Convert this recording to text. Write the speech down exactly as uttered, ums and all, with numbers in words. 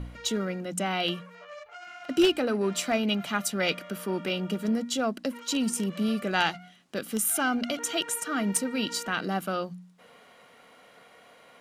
during the day. A bugler will train in Catterick before being given the job of duty bugler, but for some it takes time to reach that level.